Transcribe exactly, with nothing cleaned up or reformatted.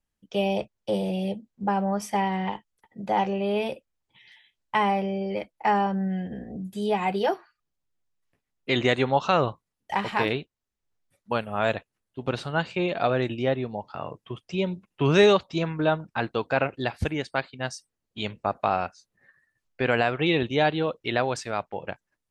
que eh, vamos a darle al am, diario. ¿El diario mojado? Ok, Ajá. bueno, a ver. Tu personaje abre el diario mojado. Tus, tiem- tus dedos tiemblan al tocar las frías páginas y empapadas, pero al abrir el diario el agua se evapora.